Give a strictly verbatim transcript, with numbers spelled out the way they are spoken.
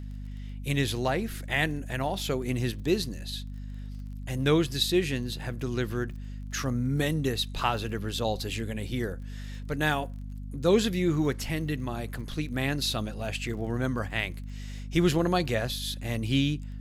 in his life and, and also in his business. And those decisions have delivered tremendous positive results, as you're going to hear. But now, those of you who attended my Complete Man Summit last year will remember Hank. He was one of my guests, and he